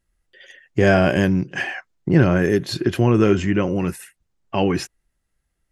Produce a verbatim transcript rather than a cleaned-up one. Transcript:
Yeah, and you know, it's it's one of those you don't want to th- always